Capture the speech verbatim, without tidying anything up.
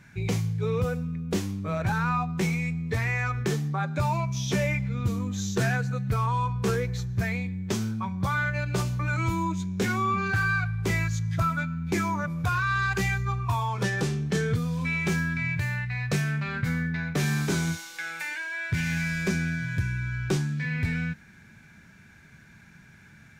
Eat good, but I'll be damned if I don't shake loose as the dawn breaks faint. I'm burning the blues, new life is coming, purified in the morning dew.